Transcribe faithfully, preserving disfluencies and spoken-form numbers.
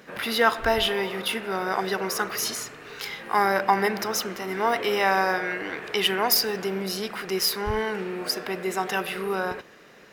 Plusieurs pages YouTube, euh, environ cinq ou six, en, en même temps, simultanément. Et, euh, et je lance des musiques ou des sons, ou ça peut être des interviews euh,